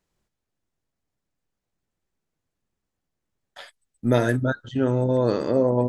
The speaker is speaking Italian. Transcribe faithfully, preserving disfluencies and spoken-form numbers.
Ma immagino